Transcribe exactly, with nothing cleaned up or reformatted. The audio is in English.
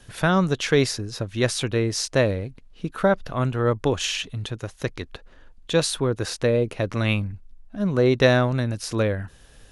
found the traces of yesterday's stag, he crept under a bush into the thicket, just where the stag had lain, and lay down in its lair.